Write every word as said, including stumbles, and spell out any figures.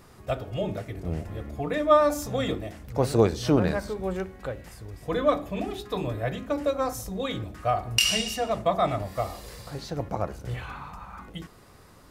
だと思うんだけれども、うん、いやこれはすごいよね。これすごいです。執念です。ひゃくごじゅっかいすごいです。これはこの人のやり方がすごいのか、会社がバカなのか。会社がバカですね。いや